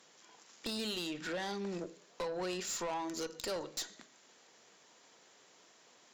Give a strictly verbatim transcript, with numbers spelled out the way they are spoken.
Billy ran away from the goat.